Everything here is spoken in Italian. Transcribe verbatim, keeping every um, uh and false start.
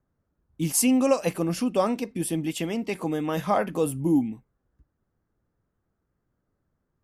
Il singolo è conosciuto anche più semplicemente come My Heart Goes Boom.